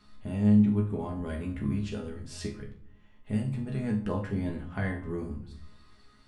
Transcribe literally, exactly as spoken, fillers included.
and would go on writing to each other in secret, and committing adultery in hired rooms.